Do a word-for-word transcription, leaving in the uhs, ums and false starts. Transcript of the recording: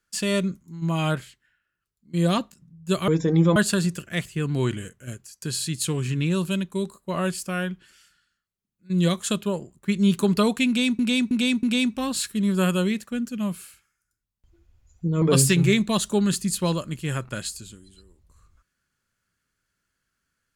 zijn, maar ja, de artstyle ziet er echt heel mooi uit. Het is iets origineel, vind ik ook, qua artstyle. Ja, ik zat wel... Ik weet niet, komt dat ook in Game, game, game, game Pass? Ik weet niet of je dat weet, Quentin, of... Nou, als het in Game Pass komt, is het iets wel dat ik een keer ga testen, sowieso.